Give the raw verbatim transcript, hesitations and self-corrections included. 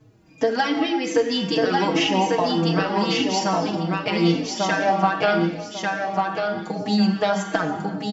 The library recently did a roadshow on Ramli Sarip and Saravanan Gopinathan.